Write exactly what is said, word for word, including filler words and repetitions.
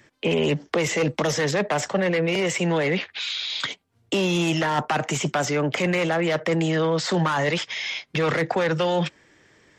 eh, pues el proceso de paz con el eme diecinueve y la participación que en él había tenido su madre. Yo recuerdo